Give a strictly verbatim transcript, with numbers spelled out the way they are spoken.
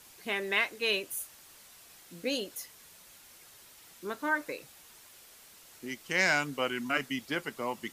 can Matt Gaetz beat McCarthy? He can, but it might be difficult because